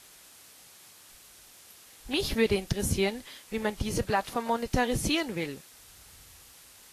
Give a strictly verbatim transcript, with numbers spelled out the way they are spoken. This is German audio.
Mich würde interessieren, wie man diese Plattform monetarisieren will.